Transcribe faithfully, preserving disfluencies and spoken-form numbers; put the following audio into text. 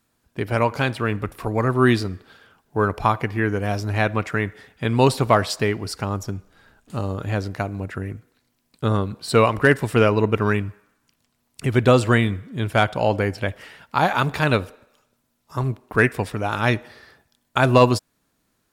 They've had all kinds of rain, but for whatever reason, we're in a pocket here that hasn't had much rain. And most of our state, Wisconsin, uh, hasn't gotten much rain. Um, so I'm grateful for that little bit of rain. If it does rain, in fact, all day today, I, I'm kind of, I'm grateful for that. I, I love